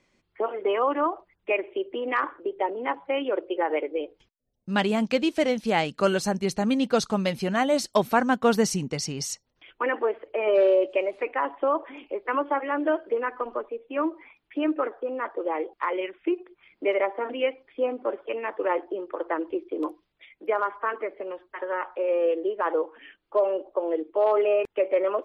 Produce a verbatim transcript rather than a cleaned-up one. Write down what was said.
Sol de oro, quercitina, vitamina C y ortiga verde. Marian, ¿qué diferencia hay con los antihistamínicos convencionales o fármacos de síntesis? Bueno, pues eh, que en este caso estamos hablando de una composición cien por ciento natural. Alerfit de Drasabri es cien por ciento natural, importantísimo. Ya bastante se nos carga eh, el hígado con, con el polen que tenemos